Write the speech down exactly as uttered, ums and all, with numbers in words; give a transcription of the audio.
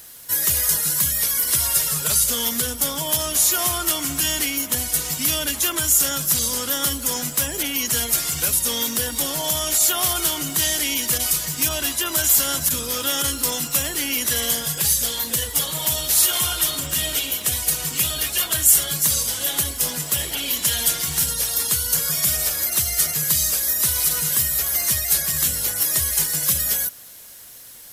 دستام با شالم دریده یار جمع سر تو رنگم پریده دستام با شالم دریده یار جمع سر تو رنگم پریده دستام با شالم دریده یار جمع سر تو رنگم پریده